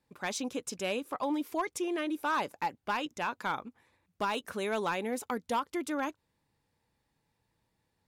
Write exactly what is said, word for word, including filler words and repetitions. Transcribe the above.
Impression kit today for only fourteen ninety-five at Byte dot com. Byte clear aligners are doctor direct.